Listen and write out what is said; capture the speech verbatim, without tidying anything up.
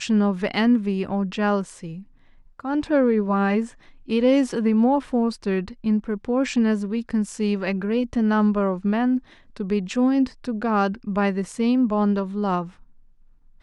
option of envy or jealousy. Contrariwise, it is the more fostered in proportion as we conceive a greater number of men to be joined to God by the same bond of love.